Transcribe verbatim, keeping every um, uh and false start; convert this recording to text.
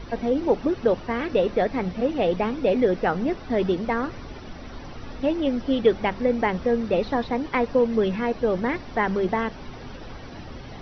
cho thấy một bước đột phá để trở thành thế hệ đáng để lựa chọn nhất thời điểm đó. Thế nhưng khi được đặt lên bàn cân để so sánh iPhone mười hai Pro Max và mười ba